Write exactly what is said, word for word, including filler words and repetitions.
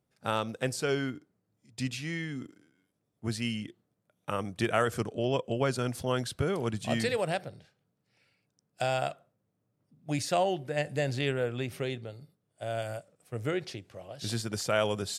Um, and so did you, was he, um, did Arrowfield all, always own Flying Spur or did you? I'll tell you what happened. Uh, we sold Dan, Danzero, Lee Friedman, uh, for a very cheap price. Is this at the sale of the